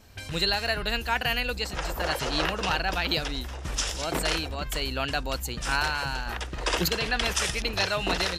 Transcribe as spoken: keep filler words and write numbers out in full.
मुझे लग रहा है रोटेशन काट रहे हैं लोग जैसे जिस तरह से इमोट मार रहा भाई अभी। बहुत सही बहुत सही लौंडा बहुत सही। हाँ उसको देखना मैं स्पेक्टेटिंग कर रहा हूँ मजे में।